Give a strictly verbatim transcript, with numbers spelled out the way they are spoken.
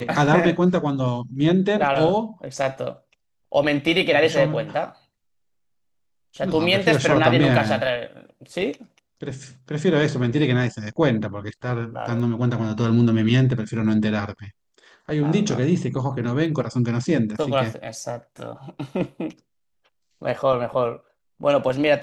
a darme cuenta cuando mienten Claro, o exacto. O mentir y que nadie se dé eso, cuenta. O sea, tú no, prefiero mientes, pero yo nadie nunca se también. atreve. ¿Sí? Pref- prefiero eso, mentir y que nadie se dé cuenta, porque estar Claro, dándome cuenta cuando todo el mundo me miente, prefiero no enterarme. Hay un claro, dicho que claro. dice que ojos que no ven, corazón que no siente, Tu así que corazón- Exacto. Mejor, mejor. Bueno, pues mira,